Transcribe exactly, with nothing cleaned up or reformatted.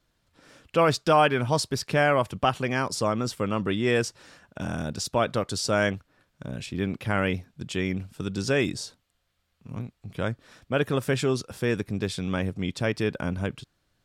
Doris died in hospice care after battling Alzheimer's for a number of years, uh, despite doctors saying uh, she didn't carry the gene for the disease. Right, okay. Medical officials fear the condition may have mutated and hope to